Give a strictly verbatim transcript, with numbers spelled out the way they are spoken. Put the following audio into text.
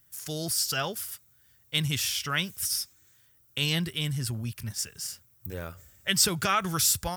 full self in his strengths and in his weaknesses. Yeah. And so God responds